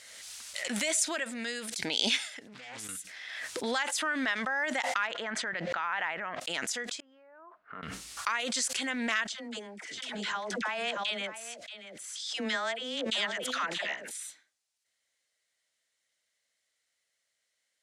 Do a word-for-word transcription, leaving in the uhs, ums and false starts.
this would have moved me. This, let's remember that I answer to God. I don't answer to you. I just can imagine being compelled by it in its, in its humility and its confidence.